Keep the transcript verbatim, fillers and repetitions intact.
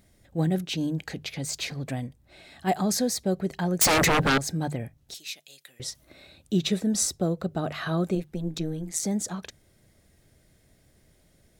one of Jean Kuchka's children. I also spoke with Alexandra Bell's mother, Keisha Akers. Each of them spoke about how they've been doing since October.